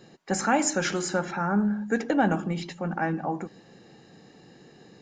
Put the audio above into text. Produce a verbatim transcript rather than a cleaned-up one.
Das Reißverschlussverfahren wird immer noch nicht von allen Autos